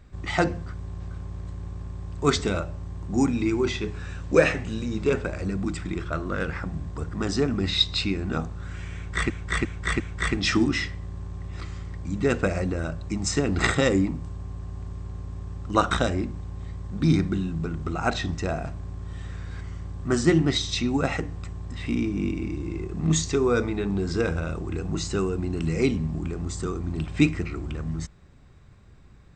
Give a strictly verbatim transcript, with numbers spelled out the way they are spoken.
الحق. واش تا قول لي واش واحد اللي يدافع على بوتفليقه الله يرحم باك مازال ما شفتي انا خنشوش يدافع على انسان خاين لا خاين بيه بالعرش نتاعه، مازال ما شفتي واحد في مستوى من النزاهه ولا مستوى من العلم ولا مستوى من الفكر ولا مستوى